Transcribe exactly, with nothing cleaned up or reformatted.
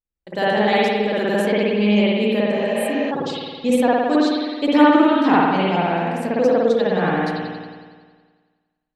ज़्यादा लाइट्स भी करता था, सेटिंग में हेल्प भी करता था, सब कुछ, ये सब कुछ ये था प्रूफ था मेरे पापा का, सबको सब कुछ करना आना चाहिए।